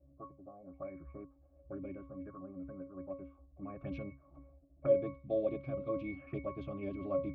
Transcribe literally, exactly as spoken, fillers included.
perfect design or size or shape. Everybody does things differently, and the thing that really brought this to my attention, I had a big bowl. I did kind of an O G shape like this on the edge. It was a lot deeper.